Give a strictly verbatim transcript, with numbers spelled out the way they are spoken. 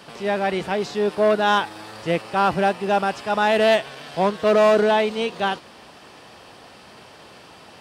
立ち上がり最終コーナー、チェッカーフラッグが待ち構える。コントロールラインにが